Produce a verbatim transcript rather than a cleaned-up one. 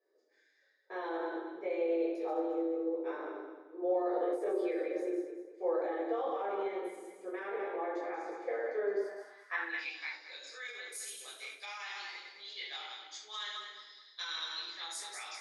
Um, they tell you um, more, like, so here, this is for an adult audience, dramatic and large cast of characters, and you can kind of go through and see what they've got. You can read it on each one. Um, you can also browse